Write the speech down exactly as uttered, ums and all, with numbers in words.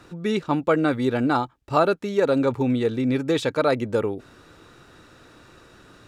ಗುಬ್ಬಿ ಹಂಪಣ್ಣ ವೀರಣ್ಣ ಭಾರತೀಯ ರಂಗಭೂಮಿಯಲ್ಲಿ ನಿರ್ದೇಶಕರಾಗಿದ್ದರು.